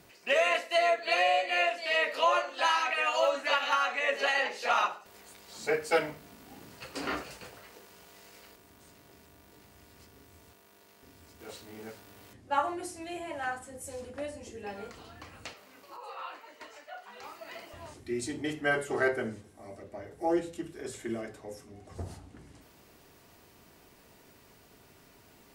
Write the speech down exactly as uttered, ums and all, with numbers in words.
Disziplin ist die Grundlage unserer Gesellschaft. Sitzen. Jasmine. Warum müssen wir hier nachsitzen und die bösen Schüler nicht? Die sind nicht mehr zu retten, aber bei euch gibt es vielleicht Hoffnung.